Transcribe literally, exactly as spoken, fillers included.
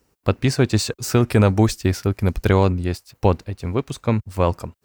Подписывайтесь, ссылки на Boosty и ссылки на Patreon есть под этим выпуском. Welcome!